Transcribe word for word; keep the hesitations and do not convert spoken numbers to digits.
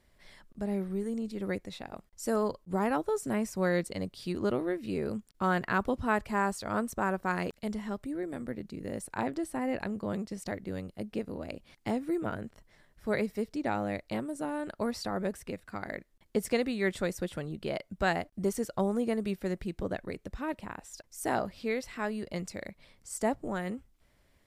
but I really need you to rate the show. So write all those nice words in a cute little review on Apple Podcasts or on Spotify. And to help you remember to do this, I've decided I'm going to start doing a giveaway every month for a fifty dollars Amazon or Starbucks gift card. It's going to be your choice which one you get, but this is only going to be for the people that rate the podcast. So here's how you enter. Step one,